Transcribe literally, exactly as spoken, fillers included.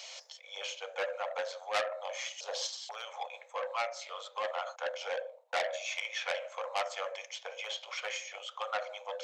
jeszcze pewna bezwładność ze spływu informacji o zgonach, także ta dzisiejsza informacja o tych czterdziestu sześciu zgonach niewątpliwie